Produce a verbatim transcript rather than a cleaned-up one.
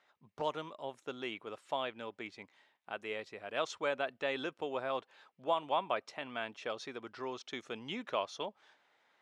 bottom of the league with a five nil beating at the Etihad. Elsewhere that day, Liverpool were held one one by ten-man Chelsea. There were draws too for Newcastle.